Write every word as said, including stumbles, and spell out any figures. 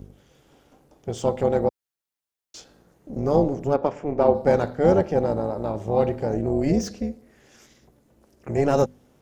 O pessoal quer um negócio... Não, não é para afundar o pé na cana, que é na, na, na vodka e no whisky. Nem nada